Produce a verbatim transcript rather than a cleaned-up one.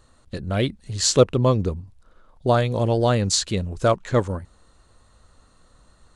At night he slept among them, lying on a lion's skin without covering.